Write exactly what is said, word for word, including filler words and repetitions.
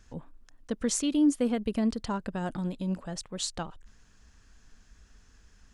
The proceedings they had begun to talk about on the inquest were stopped.